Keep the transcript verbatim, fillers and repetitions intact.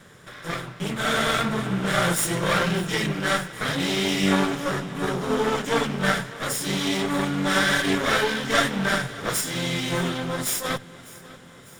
إمام الناس والجنة علي حبه جنة قصيم النار والجنة وصي المصطفى